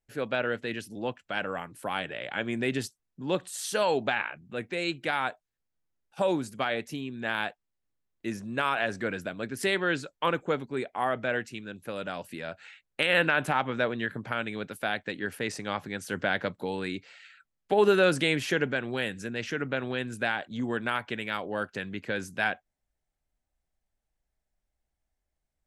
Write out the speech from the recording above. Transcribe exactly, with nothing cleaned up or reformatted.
feel better if they just looked better on Friday. I mean, they just looked so bad. Like they got hosed by a team that is not as good as them. Like the Sabres unequivocally are a better team than Philadelphia. And on top of that, when you're compounding it with the fact that you're facing off against their backup goalie, both of those games should have been wins, and they should have been wins that you were not getting outworked in, because that